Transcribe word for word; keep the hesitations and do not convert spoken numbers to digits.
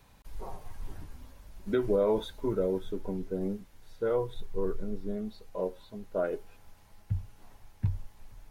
The wells could also contain cells or enzymes of some type.